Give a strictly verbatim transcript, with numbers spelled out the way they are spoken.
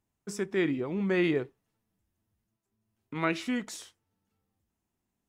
você teria um meia mais fixo,